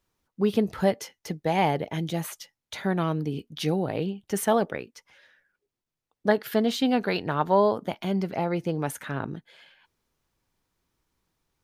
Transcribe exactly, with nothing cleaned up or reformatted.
we can put to bed and just turn on the joy to celebrate. Like finishing a great novel, the end of everything must come.